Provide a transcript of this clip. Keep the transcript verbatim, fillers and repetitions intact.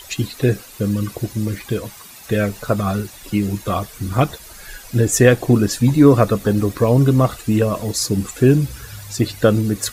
Geschichte, wenn man gucken möchte, ob der Kanal Geodaten hat. Ein sehr cooles Video hat der Bendo Brown gemacht, wie er aus so einem Film sich dann mit